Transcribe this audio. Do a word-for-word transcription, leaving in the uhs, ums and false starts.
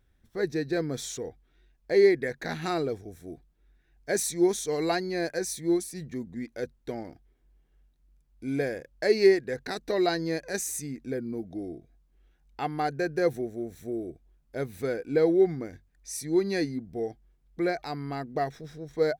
ƒe dzedzeme sɔ, eye ɖeka hã le vovo. Esiwo sɔ la nye esiwo si dzogoe etɔ̃ le eye ɖeka tɔ la nye esi le nogo. Amadede vovovo eve le wo me siwo nye yibɔ kple amagba ƒuƒu ƒe